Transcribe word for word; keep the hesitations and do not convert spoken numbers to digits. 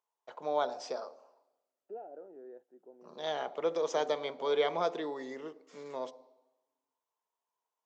Estás como balanceado. Claro, yo ya estoy comiendo. Ah, pero, o sea, también podríamos atribuir, no